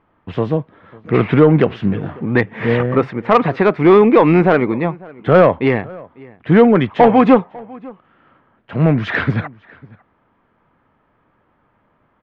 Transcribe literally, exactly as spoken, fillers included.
없어서 별로 두려운 게 없습니다. 네, 네. 그렇습니다. 사람 자체가 두려운 게 없는 사람이군요. 저요? 예. 두려운 건 있죠. 어, 뭐죠? 정말 무식한 사람.